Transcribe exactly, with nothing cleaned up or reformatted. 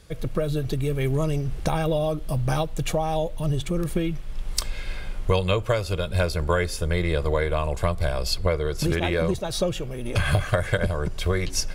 The president to give a running dialogue about the trial on his Twitter feed? Well, no president has embraced the media the way Donald Trump has, whether it's at video, not, at least not social media, or, or tweets.